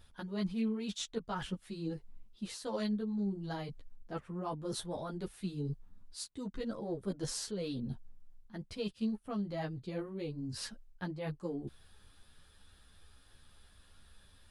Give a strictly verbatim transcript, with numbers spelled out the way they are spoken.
and when he reached the battlefield, he saw in the moonlight that robbers were on the field, stooping over the slain, and taking from them their rings and their gold.